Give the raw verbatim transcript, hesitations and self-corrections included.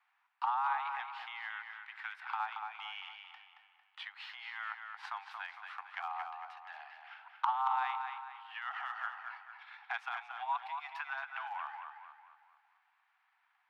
I am here because I need to hear something from God today. I yearn as I'm walking into that door